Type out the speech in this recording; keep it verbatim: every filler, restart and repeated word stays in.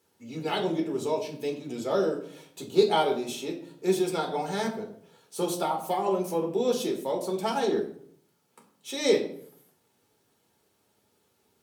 You're not going to get the results you think you deserve to get out of this shit. It's just not going to happen. So stop falling for the bullshit, folks. I'm tired. Shit.